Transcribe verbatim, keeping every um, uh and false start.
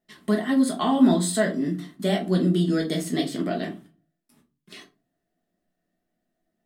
But I was almost certain that wouldn't be your destination, brother.